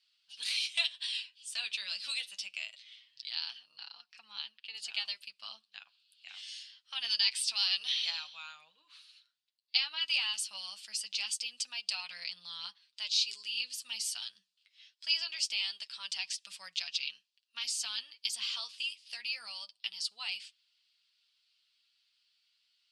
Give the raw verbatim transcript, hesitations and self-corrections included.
So true. Like, who gets a ticket? Yeah, no, come on. Get it no. together, people. No, yeah. On to the next one. Yeah, wow. Oof. Am I the asshole for suggesting to my daughter-in-law that she leaves my son? Please understand the context before judging. My son is a healthy thirty-year-old and his wife...